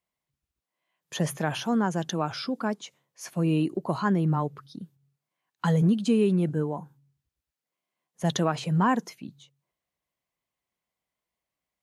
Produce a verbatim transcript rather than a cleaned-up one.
Przestraszona zaczęła szukać swojej ukochanej małpki, ale nigdzie jej nie było. Zaczęła się martwić,